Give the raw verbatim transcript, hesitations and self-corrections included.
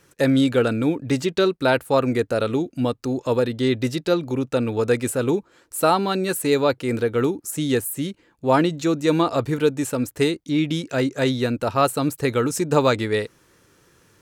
ಎಂಇಗಳನ್ನು digital ಪ್ಲಾಟ್ಫಾರ್ಮ್ಗೆ ತರಲು ಮತ್ತು ಅವರಿಗೆ ಡಿಜಿಟಲ್ ಗುರುತನ್ನು ಒದಗಿಸಲು ಸಾಮಾನ್ಯ ಸೇವಾ ಕೇಂದ್ರಗಳು ಸಿಎಸ್ಸಿ, ವಾಣಿಜ್ಯೋದ್ಯಮ ಅಭಿವೃದ್ಧಿ ಸಂಸ್ಥೆ ಇಡಿಐಐ ಯಂತಹ ಸಂಸ್ಥೆಗಳು ಸಿದ್ಧವಾಗಿವೆ.